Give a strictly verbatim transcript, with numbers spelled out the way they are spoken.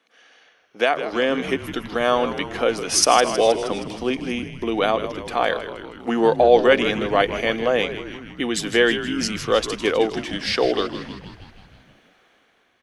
That rim hit the ground because the sidewall completely blew out of the tire. We were already in the right-hand lane. It was very easy for us to get over to the shoulder.